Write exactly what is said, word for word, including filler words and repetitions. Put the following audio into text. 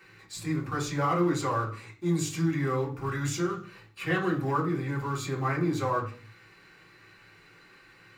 Stephen Preciado is our in-studio producer. Cameron Gorby of the University of Miami is our